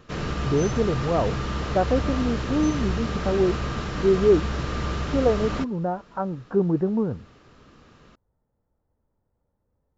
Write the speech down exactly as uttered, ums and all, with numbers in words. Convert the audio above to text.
Deweke lemuau, जाथायफोरनि बै मिजिं थिथावै गैयै सोलायनायखौ नुना आं गोमोदोंमोन।